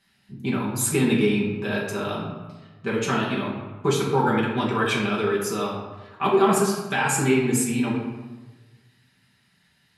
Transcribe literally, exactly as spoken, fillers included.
you know, skin in the game that um, that are trying to, you know, push the program in one direction or another. It's uh, I'll be honest, it's fascinating to see. You know,